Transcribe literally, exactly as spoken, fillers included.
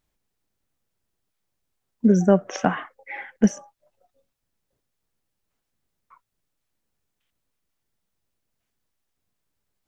بالظبط صح. بس